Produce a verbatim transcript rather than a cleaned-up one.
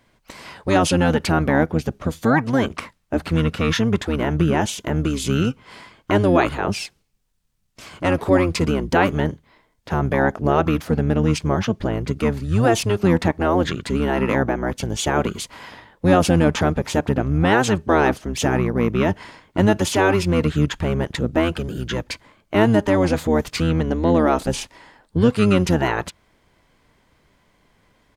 We also know that Tom Barrack was the preferred link of communication between M B S, M B Z, and the White House. And according to the indictment, Tom Barrack lobbied for the Middle East Marshall Plan to give U S nuclear technology to the United Arab Emirates and the Saudis. We also know Trump accepted a massive bribe from Saudi Arabia, and that the Saudis made a huge payment to a bank in Egypt, and that there was a fourth team in the Mueller office looking into that.